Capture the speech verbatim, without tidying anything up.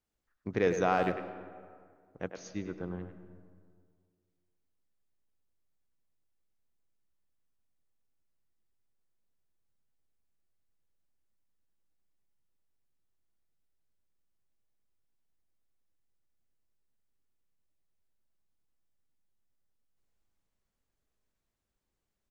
Empresário. É possível também.